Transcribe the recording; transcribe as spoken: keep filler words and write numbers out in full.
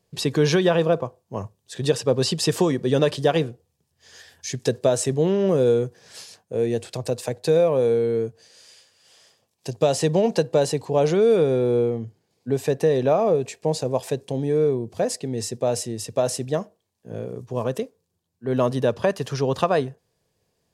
c'est que je y arriverai pas. Voilà. Parce que dire c'est pas possible, c'est faux. Il y en a qui y arrivent. Je suis peut-être pas assez bon. Il euh, euh, y a tout un tas de facteurs. Euh, peut-être pas assez bon, peut-être pas assez courageux. Euh, le fait est là. Tu penses avoir fait de ton mieux ou presque, mais c'est pas assez, c'est pas assez bien euh, pour arrêter. Le lundi d'après, t'es toujours au travail.